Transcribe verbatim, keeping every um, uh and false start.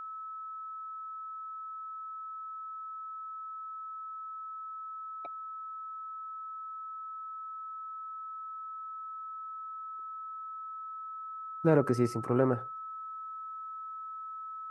Claro que sí, sin problema.